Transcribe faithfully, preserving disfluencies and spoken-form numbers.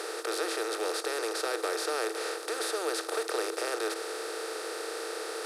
positions while standing side by side, do so as quickly and as